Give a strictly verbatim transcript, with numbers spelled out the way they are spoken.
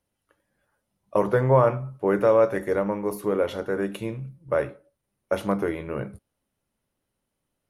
Aurtengoan, poeta batek eramango zuela esatearekin, bai, asmatu egin nuen.